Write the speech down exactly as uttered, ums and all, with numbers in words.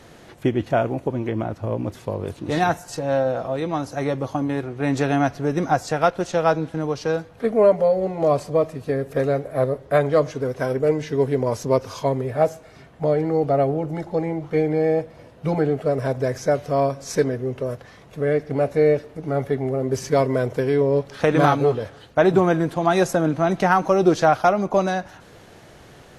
فیبر کربن خب این قیمت‌ها متفاوت میشه. یعنی از آیه مانس اگر بخوایم رنج قیمتی بدیم از چقدر تا چقدر میتونه باشه؟ فکر می‌کنم با اون محاسباتی که فعلا انجام شده و تقریبا میشه گفت یه محاسبات خامی هست، ما اینو برآورد می‌کنیم بین دو میلیون تومان حد اکثر تا سه میلیون تومان که به قیمت من فکر می‌کنم بسیار منطقی و خیلی معقوله. ولی دو میلیون تومان یا سه میلیون تومان که هم کار دوچرخه رو میکنه